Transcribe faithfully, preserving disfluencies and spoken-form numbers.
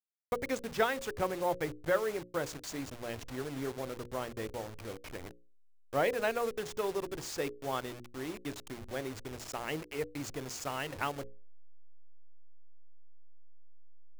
but because the Giants are coming off a very impressive season last year in year one of the Brian Daboll and Joe Schoen, right? And I know that there's still a little bit of Saquon intrigue as to when he's going to sign, if he's going to sign, how much